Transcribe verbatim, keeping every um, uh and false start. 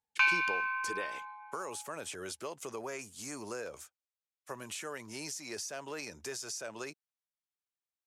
people today. Burrow's furniture is built for the way you live. From ensuring easy assembly and disassembly